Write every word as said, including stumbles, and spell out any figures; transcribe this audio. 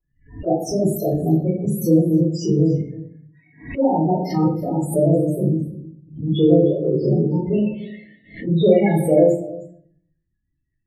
That's when it starts something is still new to you. Yeah, that time for ourselves and enjoy what we're doing. I think enjoying ourselves